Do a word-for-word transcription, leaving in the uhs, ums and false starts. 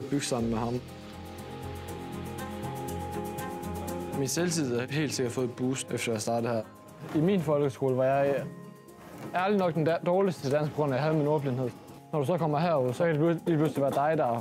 bygge med ham. Min selvtid har helt sikkert fået et boost, efter jeg startede her. I min folkeskole var jeg ærligt nok den dårligste til dansk, på grund af, at jeg havde min ordblindhed. Når du så kommer herud, så kan det lige pludselig være dig, der